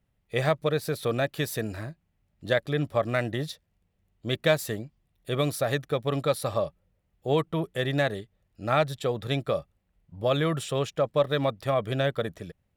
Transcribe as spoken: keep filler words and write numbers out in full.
ଏହାପରେ ସେ Sonakshi Sinha, Jacqueline Fernandes, Mika Singh ଏବଂ ଶାହିଦ୍ କପୁରଙ୍କ ସହ 'ଓ ଟୁ' ଏରିନାରେ ନାଜ୍ ଚୌଧୁରୀଙ୍କ ବଲିଉଡ୍ ଶୋଷ୍ଟପର୍‌ରେ ମଧ୍ୟ ଅଭିନୟ କରିଥିଲେ ।